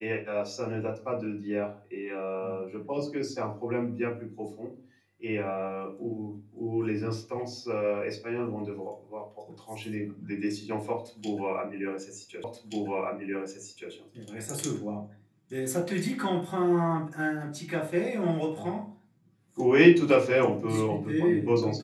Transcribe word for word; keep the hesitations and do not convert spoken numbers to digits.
et heu, ça ne date pas de d'hier et heu, je pense que c'est un problème bien plus profond et heu, où où les instances, heu, espagnoles vont devoir trancher des des décisions fortes pour, heu, améliorer cette situation pour, heu, améliorer cette situation. C'est vrai, ça se voit. Et ça te dit qu'on prend un un petit café et on reprend? Oui, tout à fait, on peut on peut prendre une Discuter pause ense